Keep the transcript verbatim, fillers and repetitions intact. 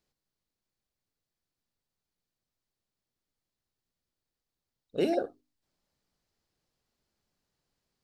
هي